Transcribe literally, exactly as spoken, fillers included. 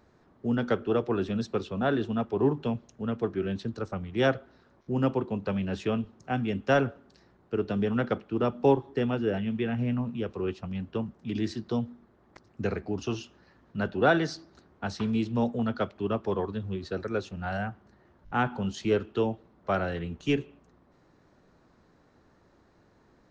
una captura por lesiones personales, una por hurto, una por violencia intrafamiliar, una por contaminación ambiental, pero también una captura por temas de daño en bien ajeno y aprovechamiento ilícito de recursos naturales, asimismo una captura por orden judicial relacionada a concierto para delinquir.